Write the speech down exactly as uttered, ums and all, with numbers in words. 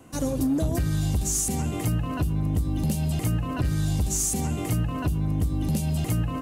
I don't know. Suck. Suck.